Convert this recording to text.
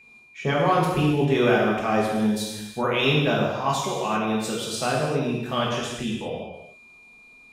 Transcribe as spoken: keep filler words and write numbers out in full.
Chevron's People Do advertisements were aimed at a hostile audience of societally conscious people.